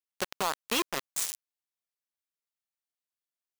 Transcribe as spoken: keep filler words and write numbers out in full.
the plot deepens.